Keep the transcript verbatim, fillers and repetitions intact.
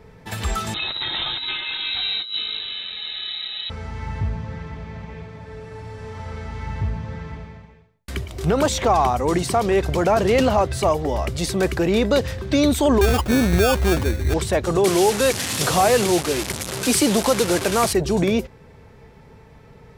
नमस्कार। ओडिशा में एक बड़ा रेल हादसा हुआ जिसमें करीब तीन सौ लोगों की मौत हो गई और सैकड़ों लोग घायल हो गए। इसी दुखद घटना से जुड़ी